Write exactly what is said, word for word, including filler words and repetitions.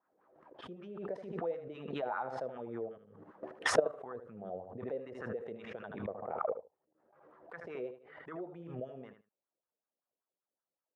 hindi kasi pwedeng iaasa mo yung self-worth mo depende sa definition ng ibang tao. Kasi there will be moments